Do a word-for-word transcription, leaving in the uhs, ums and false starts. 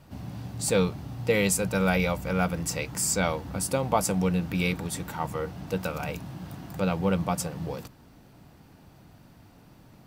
So there is a delay of eleven ticks, so a stone button wouldn't be able to cover the delay, but a wooden button would.